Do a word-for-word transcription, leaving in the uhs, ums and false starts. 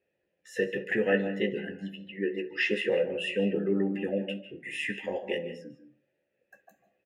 Cette pluralité de l'individu a débouché sur la notion de l'holobionte ou du supra-organisme.